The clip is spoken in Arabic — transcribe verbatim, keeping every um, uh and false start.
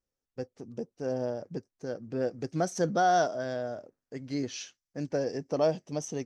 بت بت بت ب- بتمثل بقى آه، الجيش. انت انت رايح تمثل